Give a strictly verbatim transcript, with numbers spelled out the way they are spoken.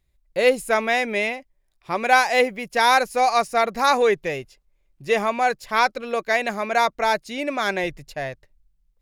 एहि समयमे हमरा एहि विचारसँ असरधा होइत अछि जे हमर छात्रलोकनि हमरा प्राचीन मानैत छथि।